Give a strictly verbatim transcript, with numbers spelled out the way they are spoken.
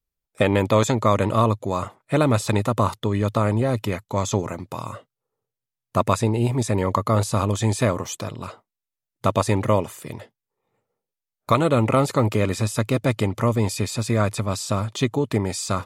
Ennen toisen kauden alkua elämässäni tapahtui jotain jääkiekkoa suurempaa. Tapasin ihmisen, jonka kanssa halusin seurustella. Tapasin Rolfin. Kanadan ranskankielisessä Quebecin provinssissa sijaitsevassa Chicoutimissä